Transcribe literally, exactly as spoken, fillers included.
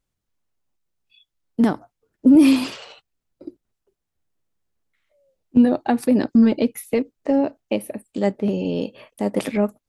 No. No, ah, bueno, me- excepto esas, las de, las del rock